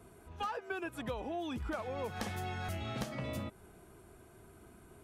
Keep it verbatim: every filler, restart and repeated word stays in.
Five minutes ago, holy crap, whoa.